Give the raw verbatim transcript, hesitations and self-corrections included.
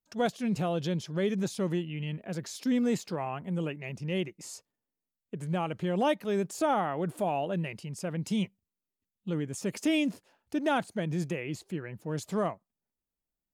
Western intelligence rated the Soviet Union as extremely strong in the late nineteen eighties. It did not appear likely that Tsar would fall in nineteen seventeen. Louis the sixteenth did not spend his days fearing for his throne.